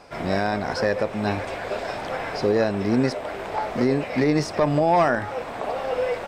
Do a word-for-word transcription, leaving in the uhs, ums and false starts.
Yan, nakaset up na. So yan, linis, lin, linis pa more.